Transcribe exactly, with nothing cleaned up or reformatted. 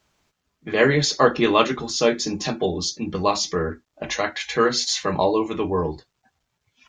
Various archaeological sites and temples in Bilaspur attract tourists from all over the world.